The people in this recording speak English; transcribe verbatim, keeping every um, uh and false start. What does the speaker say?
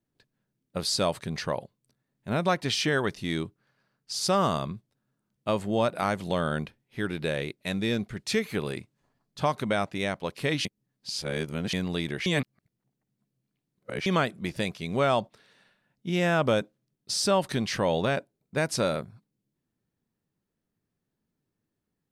of self-control. And I'd like to share with you some of what I've learned here today, and then particularly talk about the application, say, in leadership. You might be thinking, well, yeah, but self-control, that that's a